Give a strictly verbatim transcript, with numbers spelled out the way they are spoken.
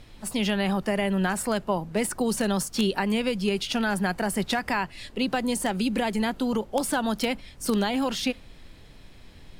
Zasneženého terénu naslepo, bez skúseností a nevedieť, čo nás na trase čaká, prípadne sa vybrať na túru o samote, sú najhoršie